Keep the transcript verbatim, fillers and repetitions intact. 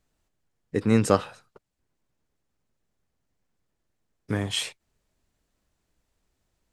اتنين صح. ماشي.